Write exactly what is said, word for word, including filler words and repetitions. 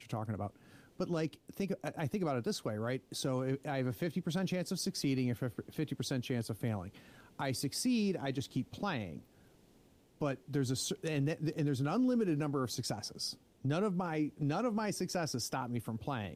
you're talking about. But like, think I think about it this way, right? So I have a fifty percent chance of succeeding and fifty percent chance of failing. I succeed, I just keep playing. But there's a and, th- and there's an unlimited number of successes. None of my none of my successes stop me from playing.